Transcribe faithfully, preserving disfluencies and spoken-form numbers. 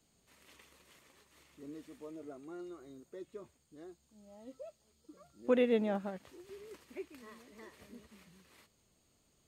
Tienes que poner la mano en el pecho, ¿ya? Put it in your heart.